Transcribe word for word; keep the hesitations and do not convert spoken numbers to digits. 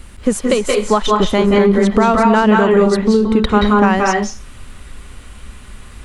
His face, his face flushed with anger, and his brows knotted over his blue Teutonic eyes.